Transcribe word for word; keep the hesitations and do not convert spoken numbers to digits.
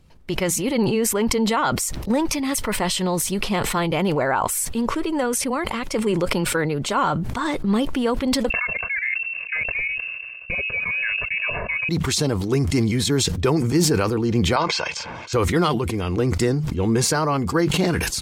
Because you didn't use LinkedIn Jobs. LinkedIn has professionals you can't find anywhere else, including those who aren't actively looking for a new job, but might be open to the... eighty percent of LinkedIn users don't visit other leading job sites. So if you're not looking on LinkedIn, you'll miss out on great candidates